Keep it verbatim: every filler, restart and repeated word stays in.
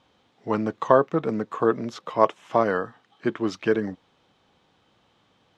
When the carpet and the curtains caught fire, it was getting